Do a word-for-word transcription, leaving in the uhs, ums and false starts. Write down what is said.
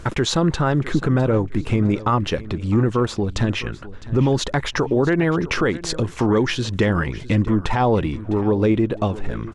After some time, Cucumetto became the object of universal attention. The most extraordinary traits of ferocious daring and brutality were related of him.